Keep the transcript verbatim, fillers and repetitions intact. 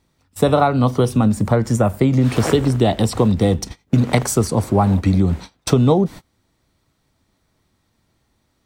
Several Northwest municipalities are failing to service their Eskom debt in excess of one billion dollars. To note,